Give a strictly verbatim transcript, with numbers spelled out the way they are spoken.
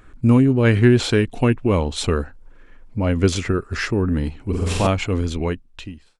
"Know you by hearsay quite well, sir," my visitor assured me with a flash of his white teeth.